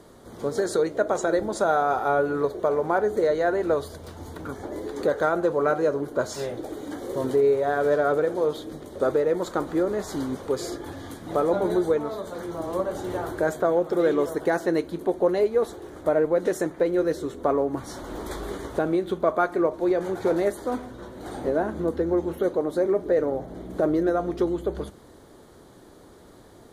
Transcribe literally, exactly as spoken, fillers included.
Entonces ahorita pasaremos a, a los palomares de allá de los que acaban de volar de adultas, sí. Donde a ver, habremos, veremos campeones y pues palomos muy buenos. Acá está otro de los que hacen equipo con ellos para el buen desempeño de sus palomas. También su papá, que lo apoya mucho en esto, ¿verdad? No tengo el gusto de conocerlo, pero también me da mucho gusto pues